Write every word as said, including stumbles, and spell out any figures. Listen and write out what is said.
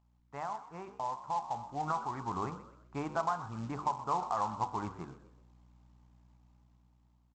তেওঁ এই অৰ্থ সম্পূৰ্ণ কৰিবলৈ কেইটামান হিন্দী শব্দও আৰম্ভ কৰিছিল